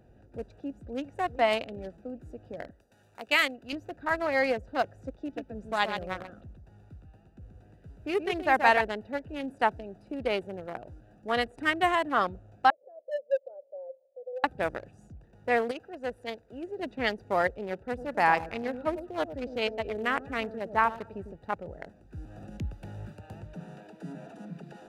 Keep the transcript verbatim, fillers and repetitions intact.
which keeps leaks at bay and your food secure. Again, use the cargo area as hooks to keep it from sliding around. Few things are better than turkey and stuffing two days in a row. When it's time to head home, bust out those Ziploc bags for the leftovers. They're leak-resistant, easy to transport in your purse or bag, and your host will appreciate that you're not trying to adopt a piece of Tupperware.